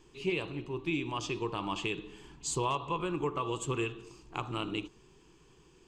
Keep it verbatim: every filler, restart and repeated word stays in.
খেয়ে আপনি প্রতি মাসে গোটা মাসের সওয়াব পাবেন, গোটা বছরের আপনার নেকি।